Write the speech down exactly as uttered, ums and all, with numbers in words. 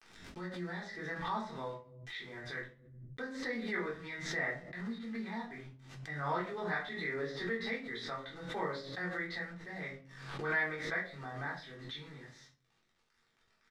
When you ask is impossible, she answered. But stay here with me instead, and we can be happy. And all you will have to do is to betake yourself to the forest every tenth day, when I am expecting my master the genius.